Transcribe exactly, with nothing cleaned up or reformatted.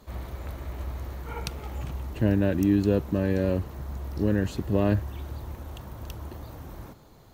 Trying not to use up my uh, winter supply.